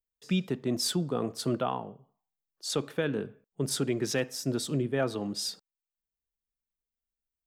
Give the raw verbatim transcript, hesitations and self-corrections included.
bietet den Zugang zum Dao, zur Quelle und zu den Gesetzen des Universums.